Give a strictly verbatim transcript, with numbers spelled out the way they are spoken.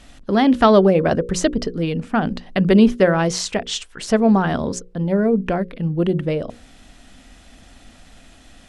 The land fell away rather precipitately in front, and beneath their eyes stretched for several miles a narrow, dark, and wooded vale.